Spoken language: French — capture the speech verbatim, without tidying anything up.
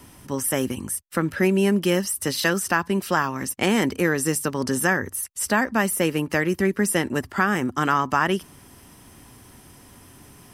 savings. From premium gifts to show-stopping flowers and irresistible desserts, start by saving thirty-three percent with Prime on all body